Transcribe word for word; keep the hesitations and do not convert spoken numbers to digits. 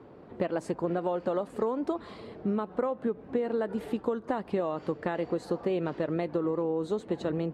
Per la seconda volta lo affronto, ma proprio per la difficoltà che ho a toccare questo tema per me doloroso, specialmente